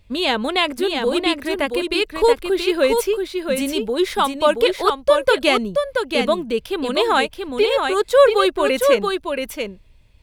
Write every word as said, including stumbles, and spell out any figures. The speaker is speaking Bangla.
আমি এমন একজন বই বিক্রেতাকে পেয়ে খুব খুশি হয়েছি যিনি বই সম্পর্কে অত্যন্ত জ্ঞানী এবং দেখে মনে হয় তিনি প্রচুর বই পড়েছেন।